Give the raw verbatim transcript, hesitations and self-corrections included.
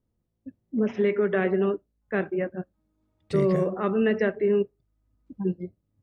मसले को डायग्नोज कर दिया था। तो ठीक है। अब मैं चाहती हूँ हाँ जी।